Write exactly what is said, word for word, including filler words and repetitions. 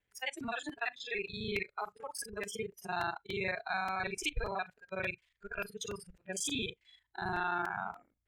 Соответственно, важны также и вдруг согласится и Алексей Пивоваров, который как раз учился в России,